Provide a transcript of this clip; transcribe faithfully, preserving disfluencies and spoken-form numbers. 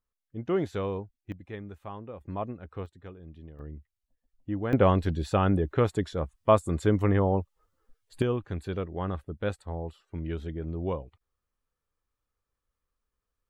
In doing so, he became the founder of modern acoustical engineering. He went on to design the acoustics of Boston Symphony Hall, still considered one of the best halls for music in the world.